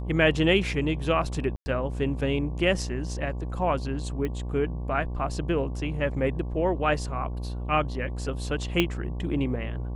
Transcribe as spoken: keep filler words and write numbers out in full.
Imagination exhausted itself in vain guesses at the causes which could, by possibility, have made the poor Weishaupts objects of such hatred to any man.